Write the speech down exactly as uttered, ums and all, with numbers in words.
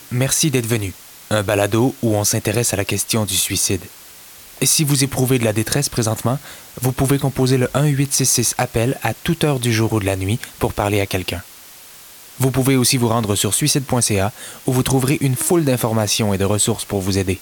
Merci d'être venu. Un balado où on s'intéresse à la question du suicide. Et si vous éprouvez de la détresse présentement, vous pouvez composer le un huit six six appel à toute heure du jour ou de la nuit pour parler à quelqu'un. Vous pouvez aussi vous rendre sur suicide point c a où vous trouverez une foule d'informations et de ressources pour vous aider.